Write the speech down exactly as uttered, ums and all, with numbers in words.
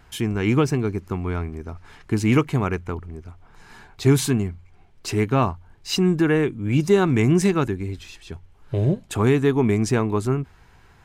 수 있나 이걸 생각했던 모양입니다. 그래서 이렇게 말했다고 합니다. 제우스님, 제가 신들의 위대한 맹세가 되게 해주십시오. 어? 저에 대고 맹세한 것은